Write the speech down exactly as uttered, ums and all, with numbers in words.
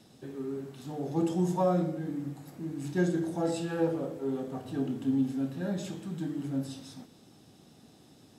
Euh, on retrouvera une, une, une vitesse de croisière euh, à partir de deux mille vingt et un et surtout deux mille vingt-six.